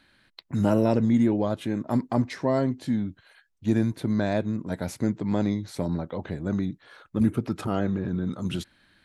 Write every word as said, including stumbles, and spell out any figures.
not a lot of media watching. I'm I'm trying to get into Madden. Like I spent the money, so I'm like, okay, let me let me put the time in, and I'm just